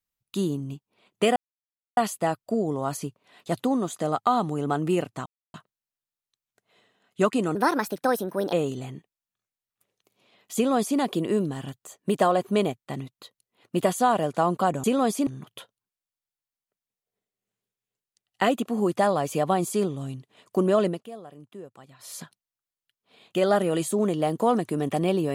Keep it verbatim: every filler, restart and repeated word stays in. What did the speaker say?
kiinni, terästää kuuloasi ja tunnustella aamuilman virtausta. Jokin on varmasti toisin kuin eilen. Silloin sinäkin ymmärrät, mitä olet menettänyt, mitä saarelta on kadonnut. Silloin sinut. Äiti puhui tällaisia vain silloin, kun me olimme kellarin työpajassa. Kellari oli suunnilleen kolmekymmentä neliöinen